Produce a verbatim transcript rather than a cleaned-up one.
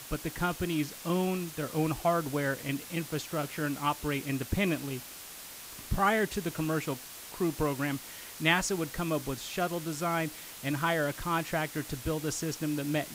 but the companies own their own hardware and infrastructure and operate independently. Prior to the Commercial Crew Program, NASA would come up with shuttle design and hire a contractor to build a system that met